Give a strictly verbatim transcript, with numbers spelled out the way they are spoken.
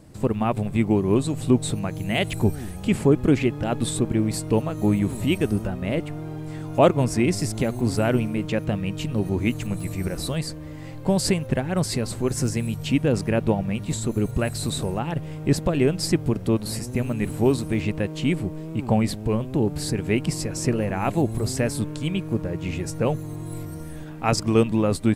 Formava um vigoroso fluxo magnético que foi projetado sobre o estômago e o fígado da médium. Órgãos esses que acusaram imediatamente novo ritmo de vibrações. Concentraram-se as forças emitidas gradualmente sobre o plexo solar, espalhando-se por todo o sistema nervoso vegetativo, e com espanto observei que se acelerava o processo químico da digestão. As glândulas do